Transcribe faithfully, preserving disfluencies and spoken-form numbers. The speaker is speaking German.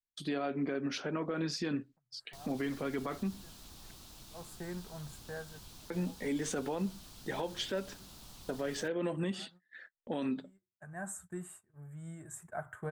du dir halt einen gelben Schein organisieren. Das kriegt man auf jeden Fall gebacken. Aussehend und sehr, sehr... Ey, Lissabon, die Hauptstadt, da war ich selber noch nicht. Und ernährst du dich? Wie sieht aktuell